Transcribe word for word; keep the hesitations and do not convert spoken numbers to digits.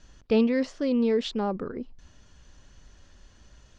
Dangerously near snobbery.